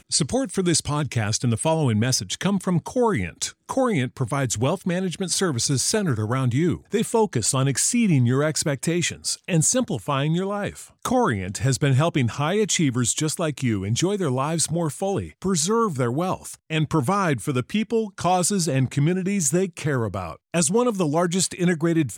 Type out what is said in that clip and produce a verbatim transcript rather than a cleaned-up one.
Support for this podcast and the following message come from Corient. Corient provides wealth management services centered around you. They focus on exceeding your expectations and simplifying your life. Corient has been helping high achievers just like you enjoy their lives more fully, preserve their wealth, and provide for the people, causes, and communities they care about. As one of the largest integrated